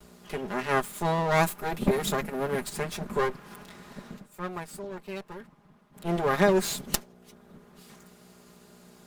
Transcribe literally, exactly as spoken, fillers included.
Can I have full off-grid here, so I can run an extension cord from my solar camper into our house.